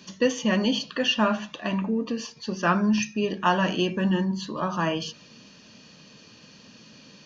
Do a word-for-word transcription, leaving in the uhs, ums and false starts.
bisher nicht geschafft, ein gutes Zusammenspiel aller Ebenen zu erreichen.